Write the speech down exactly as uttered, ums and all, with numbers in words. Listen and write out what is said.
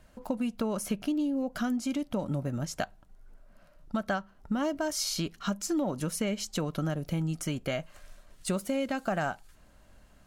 喜びと責任を感じると述べました。また、前橋市初の女性市長となる点について、女性だから